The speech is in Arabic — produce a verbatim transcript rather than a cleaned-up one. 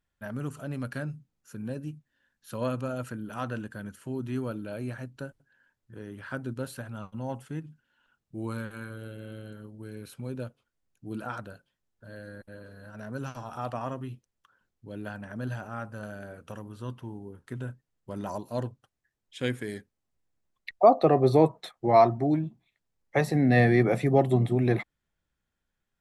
نعمله في أي مكان في النادي، سواء بقى في القعدة اللي كانت فوق دي ولا أي حتة. إيه، يحدد بس احنا هنقعد فين و... واسمه ايه ده، والقعدة. آه، هنعملها قعدة عربي، ولا هنعملها قعدة ترابيزات وكده، ولا على الأرض؟ شايف ايه؟ اه، ترابيزات وعلى البول، بحيث ان يبقى فيه برضه نزول